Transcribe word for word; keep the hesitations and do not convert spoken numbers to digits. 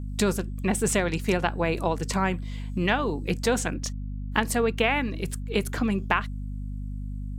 Does it necessarily feel that way all the time? No, it doesn't. And so again, it's it's coming back